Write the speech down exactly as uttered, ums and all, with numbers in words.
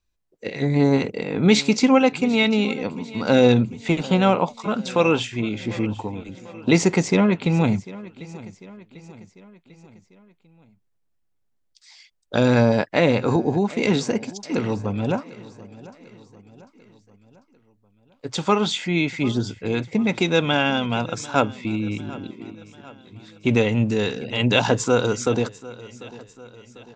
آآ مش كتير ولكن يعني م آآ في الحين والآخرى أتفرّج في في فيلم كوميدي، ليس كثيرًا ولكن مهم. آآ آه، هو هو في أجزاء كتير ربما لا؟ تفرّجت في في جزء، آه، كنا كده مع مع الأصحاب في كده عند عند أحد ص صديق